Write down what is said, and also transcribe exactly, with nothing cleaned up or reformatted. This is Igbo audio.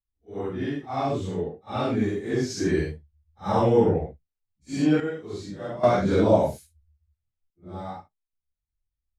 ụdị azụ a na-ese anwụrụ tinyere osikapa jollof na